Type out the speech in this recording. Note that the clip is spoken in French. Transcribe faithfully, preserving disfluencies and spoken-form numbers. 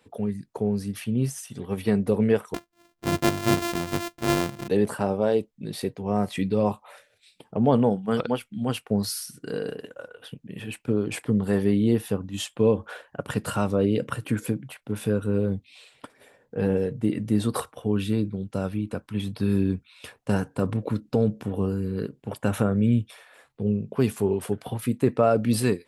Quand ils quand ils finissent, ils reviennent dormir quoi. Télétravail, chez toi, tu dors. Ah, moi non, moi Ouais. moi je moi je pense, heu, je je peux je peux me réveiller, faire du sport, après travailler, après tu le fais tu peux faire, heu heu, des des autres projets dans ta vie. Tu as plus de tu as tu as beaucoup de temps pour, heu, pour ta famille. Donc oui, il faut faut profiter, pas abuser.